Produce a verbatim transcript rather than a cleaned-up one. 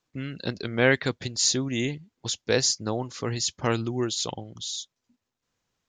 And America Pinsuti was best known for his parlour songs.